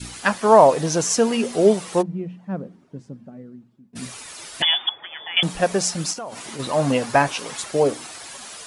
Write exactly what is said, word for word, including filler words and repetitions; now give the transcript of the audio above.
After all, it is a silly, old, fogyish habit, this of diary-keeping. And Pepys himself was only a bachelor spoiler.